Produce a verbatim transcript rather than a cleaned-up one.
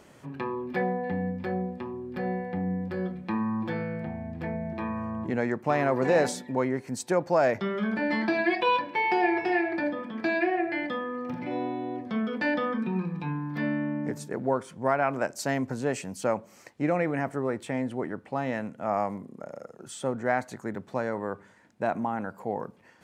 You know, you're playing over this, well, you can still play. It's, it works right out of that same position. So you don't even have to really change what you're playing um, uh, so drastically to play over that minor chord.